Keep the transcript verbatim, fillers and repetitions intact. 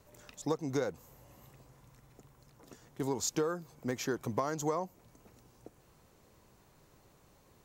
It's looking good. Give a little stir, make sure it combines well.